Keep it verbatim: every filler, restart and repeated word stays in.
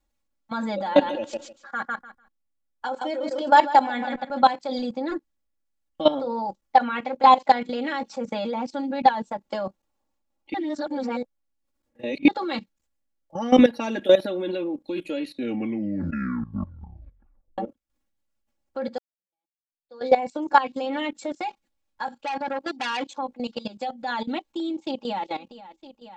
मजेदार है। हाँ अब फिर उसके बाद टमाटर पे बात चल रही थी ना, हाँ तो टमाटर प्याज काट लेना अच्छे से, लहसुन भी डाल सकते हो। लहसुन है कि तुम्हें? हाँ मैं खा लेता हूँ, ऐसा मतलब कोई चॉइस नहीं है मतलब। फिर तो, तो लहसुन काट लेना अच्छे से। अब क्या करोगे, दाल छौंकने के लिए जब दाल में तीन सीटी आ जाए, सीटी आ